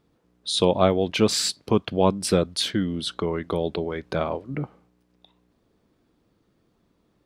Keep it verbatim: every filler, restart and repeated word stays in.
So I will just put ones and twos going all the way down.